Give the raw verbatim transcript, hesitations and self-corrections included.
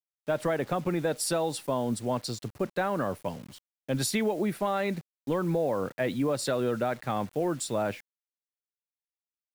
That's right, a company that sells phones wants us to put down our phones. And to see what we find, learn more at uscellular.com forward slash